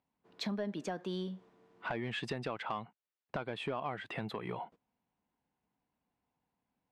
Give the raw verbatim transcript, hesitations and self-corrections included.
成本比较低，海运时间较长，大概需要二十天左右。